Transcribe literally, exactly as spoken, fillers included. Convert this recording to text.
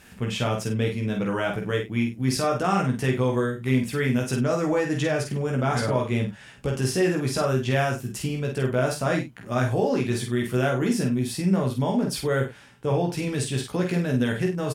putting shots and making them at a rapid rate. We we saw Donovan take over game three, and that's another way the Jazz can win a basketball yeah. game. But to say that we saw the Jazz, the team at their best, I, I wholly disagree for that reason. We've seen those moments where the whole team is just clicking and they're hitting those